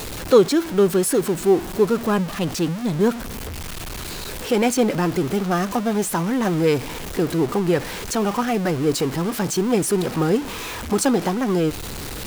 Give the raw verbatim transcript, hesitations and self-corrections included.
tổ chức đối với sự phục vụ của cơ quan hành chính nhà nước. Hiện nay trên địa bàn tỉnh Thanh Hóa có ba mươi sáu làng nghề tiểu thủ công nghiệp, trong đó có hai mươi bảy nghề truyền thống và chín nghề du nhập mới, một trăm mười tám làng nghề